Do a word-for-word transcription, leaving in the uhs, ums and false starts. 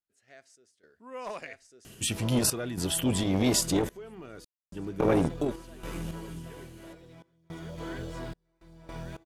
Шефигия Саралидзе в студии Вести эф эм. Сегодня мы говорим о